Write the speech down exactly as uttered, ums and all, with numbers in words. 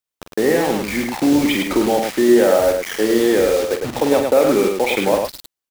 Du coup, j'ai commencé à créer euh, une première table devant chez moi.